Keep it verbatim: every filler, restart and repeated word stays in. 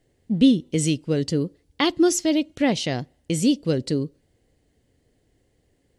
B is equal to atmospheric pressure is equal to